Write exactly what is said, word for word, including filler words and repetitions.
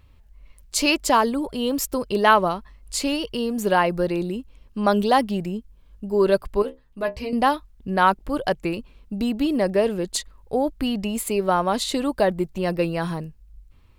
ਛੇ ਚਾਲੂ ਏਮਜ਼ ਤੋਂ ਇਲਾਵਾ ਛੇ ਏਮਜ਼ ਰਾਏਬਰੇਲੀ, ਮੰਗਲਾਗਿਰੀ, ਗੋਰਖਪੁਰ, ਬਠਿੰਡਾ, ਨਾਗਪੁਰ ਅਤੇ ਬੀਬੀਨਗਰ ਵਿੱਚ ਓ ਪੀ ਡੀ ਸੇਵਾਵਾਂ ਸ਼ੁਰੂ ਕਰ ਦਿੱਤੀਆਂ ਗਈਆਂ ਹਨ।